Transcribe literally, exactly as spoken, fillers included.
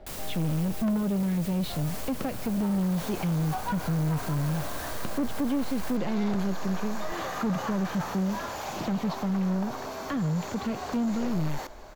Triumphant modernisation effectively means the end to family farming, which produces good animal husbandry, good quality food, satisfying work, and protects the environment.